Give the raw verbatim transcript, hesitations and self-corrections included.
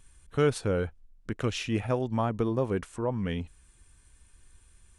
hurt her, because she held my beloved from me.